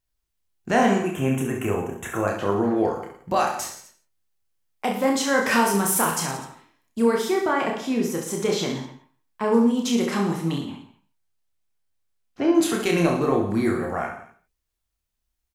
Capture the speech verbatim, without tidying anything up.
Then we came to the guild to collect our reward, but... Adventurer Kazuma Sato, you are hereby accused of sedition. I will need you to come with me. Things were getting a little weird around.